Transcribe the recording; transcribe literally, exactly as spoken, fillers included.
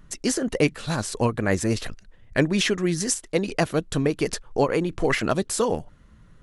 It isn't a class organization, and we should resist any effort to make it or any portion of it so.